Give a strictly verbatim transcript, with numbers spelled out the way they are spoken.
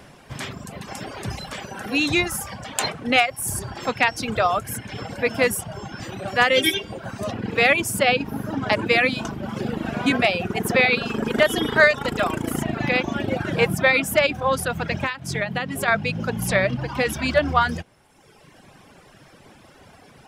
We use nets for catching dogs because that is very safe and very humane. It's very, it doesn't hurt the dogs, okay? It's very safe also for the catcher, and that is our big concern because we don't want